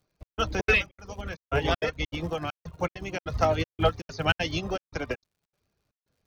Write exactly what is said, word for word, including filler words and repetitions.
No estoy de acuerdo con eso. Yo creo que Jingo no es polémica, no estaba viendo la última semana. Jingo es entretenido.